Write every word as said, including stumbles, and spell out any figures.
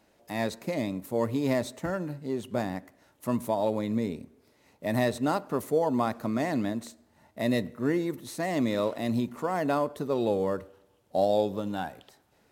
as king, for he has turned his back from following me, and has not performed my commandments, and it grieved Samuel, and he cried out to the Lord all the night.